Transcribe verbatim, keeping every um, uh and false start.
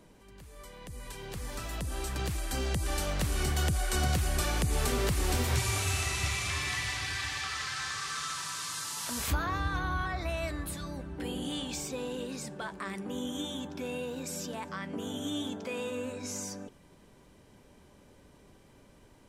I'm falling to pieces, but I need this, yeah, I need this.